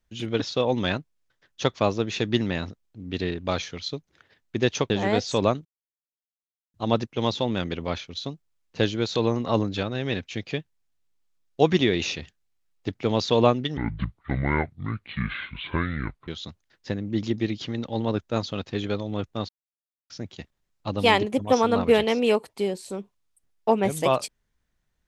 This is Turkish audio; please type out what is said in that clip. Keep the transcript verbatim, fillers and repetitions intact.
tecrübesi olmayan, çok fazla bir şey bilmeyen biri başvursun. Bir de çok tecrübesi Evet. olan ama diploması olmayan biri başvursun. Tecrübesi olanın alınacağına eminim. Çünkü o biliyor işi. Diploması olan bilmiyor Ya diploma yapmıyor ki işi. Sen yap. diyorsun. Senin bilgi birikimin olmadıktan sonra, tecrüben olmadıktan sonra yapacaksın ki. Adamın Yani diplomasını ne diplomanın bir yapacaksın? önemi yok diyorsun o Hem meslek ba- için.